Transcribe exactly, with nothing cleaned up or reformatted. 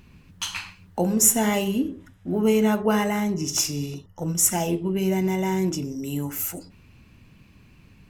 Omusaayi gubeera gwa langi ki? Omusaayi gubeera na langi mmyufu.